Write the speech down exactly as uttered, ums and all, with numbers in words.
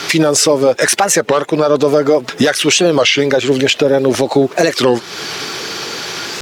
finansowe. Ekspansja Parku Narodowego, jak słyszymy, ma sięgać również terenów wokół elektrowni.